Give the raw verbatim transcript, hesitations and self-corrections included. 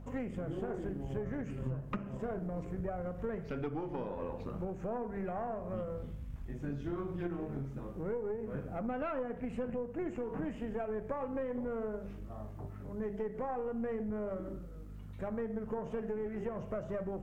Oui, ça, ça c'est juste. Ça, je m'en suis bien rappelé. Celle de Beaufort, alors ça. Beaufort, Villars. Euh... Et ça se joue au violon comme ça. Oui, oui. Ouais. Ah, maintenant, et puis c'est au plus, au plus, ils n'avaient pas le même. Euh, on n'était pas le même. Euh, quand même, le conseil de révision se passait à Beaufort.